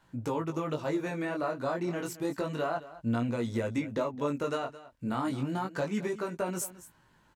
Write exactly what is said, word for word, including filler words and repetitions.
ದೊಡ್ಡ್ ದೊಡ್ಡ್ ಹೈವೇ ಮ್ಯಾಲ ಗಾಡಿ ನಡಸ್ಬೇಕಂದ್ರ ನಂಗ ಯದಿ ಡಬ್ ಅಂತದ. ನಾ ಇನ್ನಾ ಕಲಿಬೇಕಂತ ಅನಸ್